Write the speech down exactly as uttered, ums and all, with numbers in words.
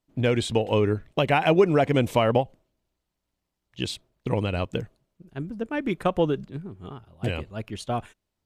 noticeable odor. Like, I, I wouldn't recommend Fireball. Just throwing that out there. And there might be a couple that, oh, I like yeah. it, like your style.